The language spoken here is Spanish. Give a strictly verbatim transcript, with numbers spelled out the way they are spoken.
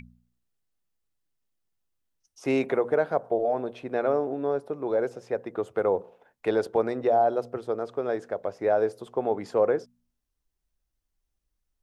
Sí, creo que era Japón o China, era uno de estos lugares asiáticos, pero que les ponen ya a las personas con la discapacidad estos como visores.